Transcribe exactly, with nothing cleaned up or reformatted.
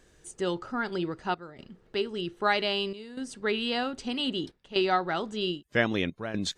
still currently recovering. Bailey, Friday News Radio ten eighty K R L D. Family and friends